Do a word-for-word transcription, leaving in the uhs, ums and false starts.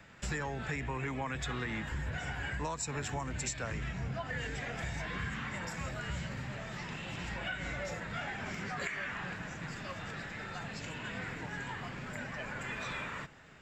The old people who wanted to leave. Lots of us wanted to stay.